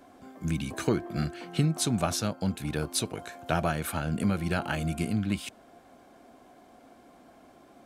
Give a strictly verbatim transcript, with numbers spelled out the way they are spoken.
Wie die Kröten, hin zum Wasser und wieder zurück. Dabei fallen immer wieder einige in Licht.